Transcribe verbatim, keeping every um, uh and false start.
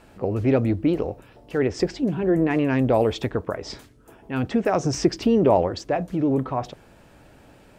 The V W Beetle carried a one thousand six hundred ninety-nine dollar sticker price. Now in two thousand sixteen dollars, that Beetle would cost